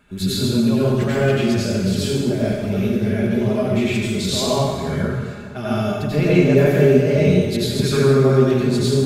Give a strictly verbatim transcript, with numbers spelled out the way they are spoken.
This is a known tragedy that ensued with that plane. There have been a lot of issues with the software. Uh, today, the F A A is considering whether they can